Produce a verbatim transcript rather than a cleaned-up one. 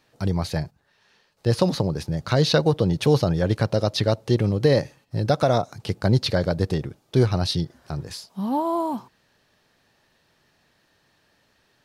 ありません。で、そもそもですね、会社ごとに調査のやり方が違っているので、だから結果に違いが出ているという話なんです。あ